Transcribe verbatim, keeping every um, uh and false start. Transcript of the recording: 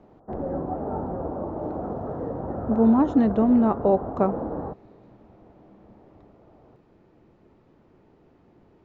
бумажный дом на окко